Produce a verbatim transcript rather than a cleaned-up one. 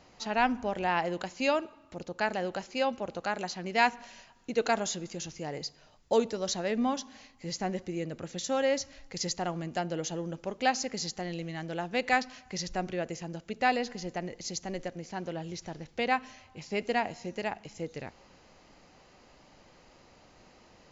pasarán por la educación, por tocar la educación, por tocar la sanidad y tocar los servicios sociales. Hoy todos sabemos que se están despidiendo profesores, que se están aumentando los alumnos por clase, que se están eliminando las becas, que se están privatizando hospitales, que se están, se están eternizando las listas de espera, etcétera, etcétera, etcétera.